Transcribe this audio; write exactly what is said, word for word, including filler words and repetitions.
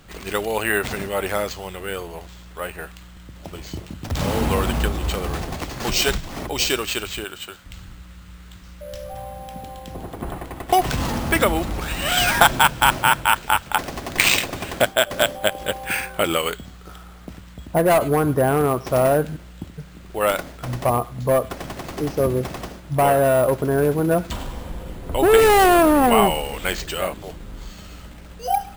Need a wall here if anybody has one available. Right here, please. Oh lord, they're killing each other right now. Oh shit, oh shit, oh shit, oh shit, oh shit. Oh, peekaboo. I love it. I got one down outside. Where at? Bu Buck. He's over by the uh, open area window. Okay. Wow, nice job.